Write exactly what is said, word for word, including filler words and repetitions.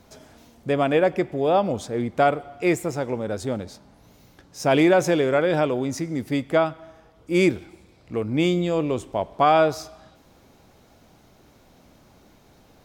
de manera que podamos evitar estas aglomeraciones. Salir a celebrar el Halloween significa ir, los niños, los papás,